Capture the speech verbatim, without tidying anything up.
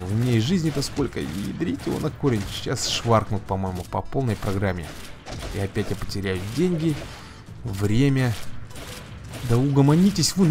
У меня и жизни-то сколько. Ядрить его на корень. Сейчас шваркнут, по-моему, по полной программе. И опять я потеряю деньги, время. Да угомонитесь вы.